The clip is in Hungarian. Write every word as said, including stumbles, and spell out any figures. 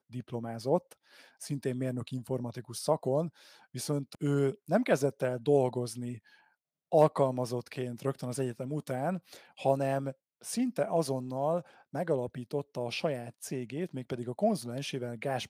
diplomázott, szintén mérnök informatikus szakon, viszont ő nem kezdett el dolgozni alkalmazottként rögtön az egyetem után, hanem szinte azonnal megalapította a saját cégét, mégpedig a konzulensével, Gás